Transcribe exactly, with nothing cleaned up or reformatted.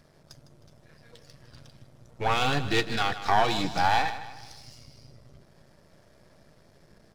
Why didn't I call you back?